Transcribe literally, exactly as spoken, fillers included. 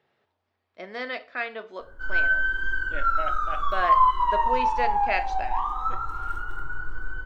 And then it kind of looked planted. But the police didn't catch that.